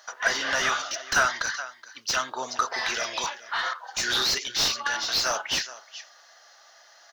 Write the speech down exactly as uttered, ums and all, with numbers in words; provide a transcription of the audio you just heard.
ari nayo itanga ibyangombwa kugira ngo yuzuze inshingano zabyo.